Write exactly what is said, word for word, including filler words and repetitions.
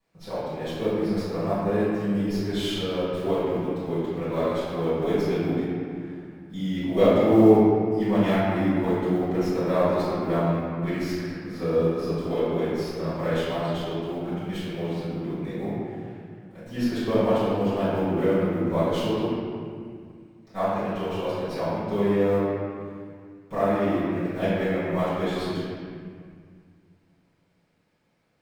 Цялото нещо е бизнес страната, е ти не искаш твоя продукт, който предлагаш, твоя боец да губи. И когато има някой, който представлява доста голям риск за, за твоя боец да направиш мач, защото като нищо може да се губи от него, ти искаш този мач да може най-по-добре да го предлагаш, защото Антони Джошуа специално, той а, прави най-гледан мач беше с